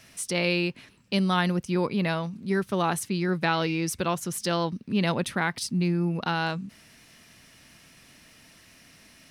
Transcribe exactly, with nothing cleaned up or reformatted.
stay in line with your, you know, your philosophy, your values, but also still, you know, attract new, uh,